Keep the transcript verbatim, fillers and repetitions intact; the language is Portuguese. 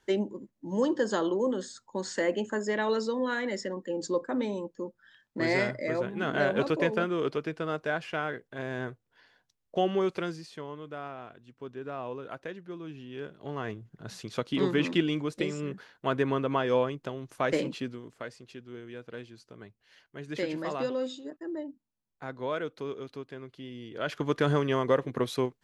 tem, muitas alunos conseguem fazer aulas online, aí você não tem deslocamento, né? Pois é, pois é. É, um, não, é, é eu tô tentando, eu tô tentando até achar é, como eu transiciono da, de poder dar aula, até de biologia online, assim. Só que eu uhum, vejo que línguas tem um, uma demanda maior, então faz tem. sentido, faz sentido eu ir atrás disso também. Mas deixa tem, eu te falar. Tem, mas biologia também. Agora eu tô, eu tô tendo que... Eu acho que eu vou ter uma reunião agora com o professor